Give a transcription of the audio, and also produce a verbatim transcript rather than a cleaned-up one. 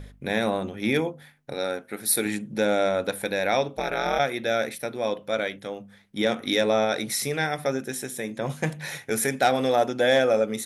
né, lá no Rio. Ela é professora de- da, da Federal do Pará e da Estadual do Pará. Então, e, a- e ela ensina a fazer T C C. Então, eu sentava no lado dela, ela me